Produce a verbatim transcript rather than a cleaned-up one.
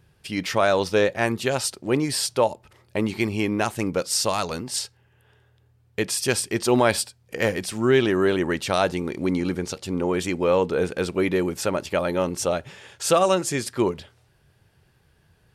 few trails there, and just when you stop and you can hear nothing but silence, it's just, it's almost, it's really, really recharging when you live in such a noisy world as, as we do with so much going on. So silence is good.